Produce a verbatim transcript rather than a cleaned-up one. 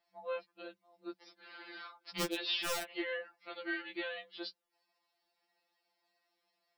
Let's, let's, let's give it a shot here from the very beginning. Just